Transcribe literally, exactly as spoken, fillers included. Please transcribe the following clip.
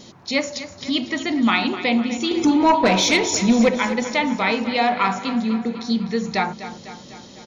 Just keep this in mind. When we see two more questions, you would understand why we are asking you to keep this done.